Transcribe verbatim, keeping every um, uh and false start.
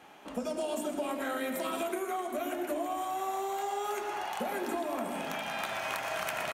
For the Boston Barbarian, Father Nuno Vanguard! Vanguard!